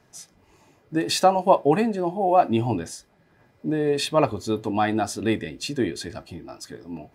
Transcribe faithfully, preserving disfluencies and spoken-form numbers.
で、下の方はオレンジの方は日本です。で、しばらくずっとマイナス ゼロてんいち という政策金利なんですけれども、